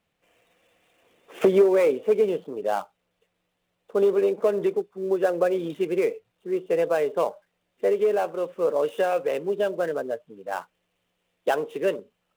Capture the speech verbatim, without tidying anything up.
브이오에이 세계뉴스입니다. 토니 블링컨 미국 국무장관이 이십일일 스위스 제네바에서 세르게이 라브로프 러시아 외무장관을 만났습니다. 양측은